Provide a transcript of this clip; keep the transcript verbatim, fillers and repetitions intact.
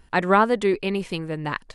I'd rather do anything than that.